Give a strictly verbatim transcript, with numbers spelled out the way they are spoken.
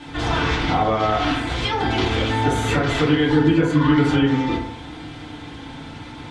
Aber das heißt, der Dinge ist nicht, dass sie deswegen